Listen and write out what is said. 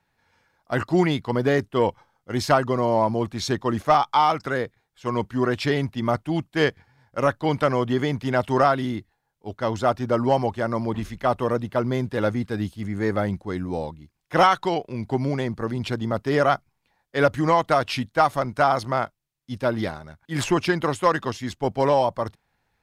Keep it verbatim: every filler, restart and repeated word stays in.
Alcuni, come detto, risalgono a molti secoli fa, altre sono più recenti, ma tutte raccontano di eventi naturali o causati dall'uomo che hanno modificato radicalmente la vita di chi viveva in quei luoghi. Craco, un comune in provincia di Matera, è la più nota città fantasma italiana. Il suo centro storico si spopolò a partire